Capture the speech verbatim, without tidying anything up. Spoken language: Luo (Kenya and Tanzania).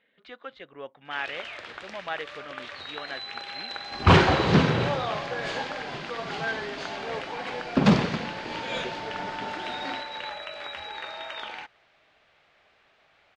Otieko tiegruok mare e somo mar economics gi honors degree.